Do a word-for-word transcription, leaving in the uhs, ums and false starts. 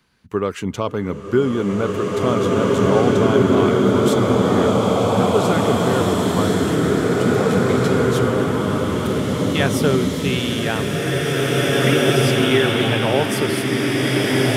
Production topping a billion metric tons, and that was an all-time high for a single year. How does that compare with the prior year, twenty eighteen? Yeah, so the um, previous year we had also seen